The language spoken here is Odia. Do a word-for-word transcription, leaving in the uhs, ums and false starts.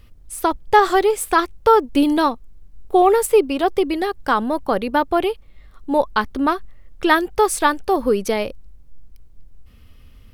ସପ୍ତାହରେ ସାତ ଦିନ କୌଣସି ବିରତି ବିନା କାମ କରିବା ପରେ ମୋ ଆତ୍ମା କ୍ଳାନ୍ତଶ୍ରାନ୍ତ ହୋଇଯାଏ।